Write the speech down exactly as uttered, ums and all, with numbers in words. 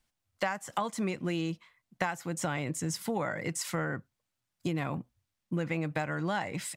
that's ultimately, that's what science is for. It's for, you know, living a better life.